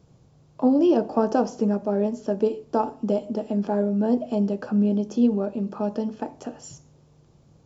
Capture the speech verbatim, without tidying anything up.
only a quarter of Singaporeans surveyed thought that the environment and the community were important factors